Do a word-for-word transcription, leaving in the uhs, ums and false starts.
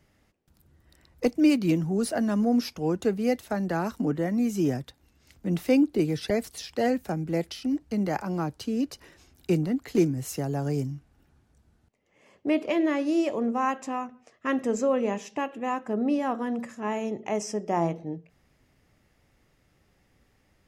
Het Medienhus an der Mumstrote wird vandaag modernisiert. Man fängt die Geschäftsstelle vom Blättchen in der Angertit in den Klemesjalerien. Mit Energie und Wasser hante solja Stadtwerke mehreren Kreien esse deiten.